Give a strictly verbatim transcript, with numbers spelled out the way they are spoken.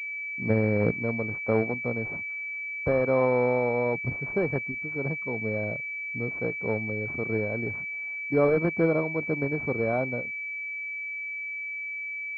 Me, me molestaba un montón eso. Pero, pues eso de gatitos era como media, no sé, como medio surreal y así. Y obviamente Dragon Ball también es surreal, ¿no?